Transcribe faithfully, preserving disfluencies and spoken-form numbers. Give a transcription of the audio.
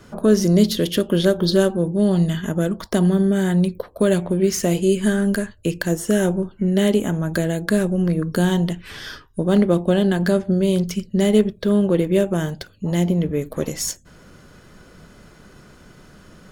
Abakozi n'ekiro ky'okujaguza abo boona abarikutamu amaani kukora kubiisaho ihanga, eka zaabo nari amagara gaabo mu Uganda oba nibakora na gavumenti nari ebitongore by'abantu nari nibeekoresa.